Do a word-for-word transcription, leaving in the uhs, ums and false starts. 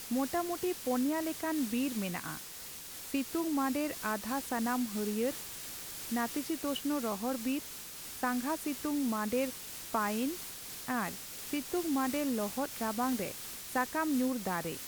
ᱢᱚᱴᱟᱢᱩᱴᱤ ᱯᱳᱱᱭᱟ ᱞᱮᱠᱟᱱ ᱵᱤᱨ ᱢᱮᱱᱟᱜᱼᱟ ᱾ ᱥᱤᱛᱩᱝ ᱢᱟᱸᱰᱮᱨ ᱟᱫᱷᱟ ᱥᱟᱱᱟᱢ ᱦᱟᱹᱲᱭᱟᱹᱨ, ᱱᱟতিᱥᱤᱛᱳᱥᱱᱚ ᱨᱚᱦᱚᱲ ᱵᱤᱨ, ᱥᱟᱸᱜᱷᱟ ᱥᱤᱛᱩᱝ ᱢᱟᱸᱰᱮᱨ ᱯᱟᱭᱱ ᱟᱨ ᱥᱤᱛᱩᱝ ᱢᱟᱸᱰᱮᱨ ᱞᱚᱦᱚᱫ ᱨᱟᱵᱟᱝ ᱨᱮ ᱥᱟᱠᱟᱢ ᱧᱩᱨ ᱫᱟᱨᱮ ᱾